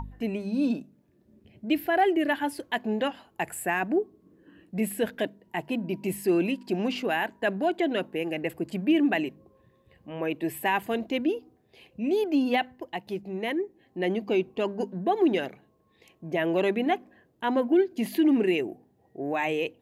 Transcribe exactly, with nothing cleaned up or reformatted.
fàttali yii di faral di raxasu ak ndox ak saabu di sëqët ak it di tisooli ci mouchoir te boo ca noppee nga def ko ci biir mbalit moytu saafonte bi lii di yàpp ak it nen nañu koy togg ba mu ñor jàngoro bi nag amagul ci sunum réew waaye